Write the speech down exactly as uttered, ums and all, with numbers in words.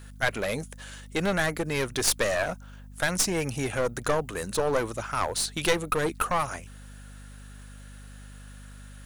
At length, in an agony of despair, fancying he heard the goblins all over the house, he gave a great cry.